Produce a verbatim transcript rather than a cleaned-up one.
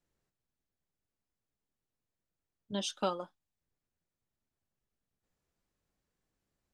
na escola.